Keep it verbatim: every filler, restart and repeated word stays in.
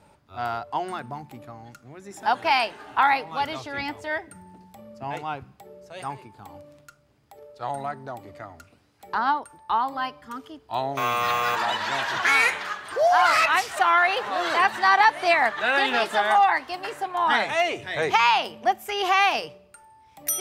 Uh, on like Donkey Kong. What does he say? Okay. All right. What like is your answer? It's on hey. like Donkey Kong. It's on like Donkey Kong. Oh, all like Conky? On like Donkey Kong. Oh, I'm sorry. That's not up there. That Give me some fair. more. Give me some more. Hey. Hey. Hey. Hey. Let's see. Hey.